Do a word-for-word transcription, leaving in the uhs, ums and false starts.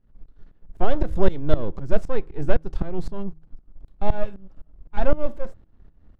Find the Flame, no, because that's like, is that the title song? Uh, I don't know if that's